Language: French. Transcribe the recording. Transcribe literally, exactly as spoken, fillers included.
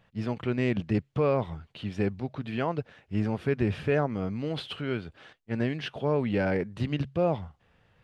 Ils ont cloné des porcs qui faisaient beaucoup de viande et ils ont fait des fermes monstrueuses. Il y en a une, je crois, où il y a dix mille porcs.